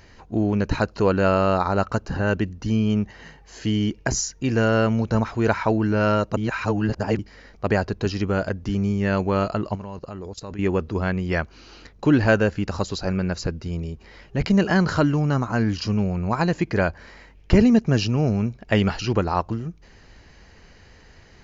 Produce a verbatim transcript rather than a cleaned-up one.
ونتحدث على علاقتها بالدين في أسئلة متمحورة حول حول طبيعة التجربة الدينية والأمراض العصبية والذهانية، كل هذا في تخصص علم النفس الديني. لكن الآن خلونا مع الجنون. وعلى فكرة كلمة مجنون أي محجوب العقل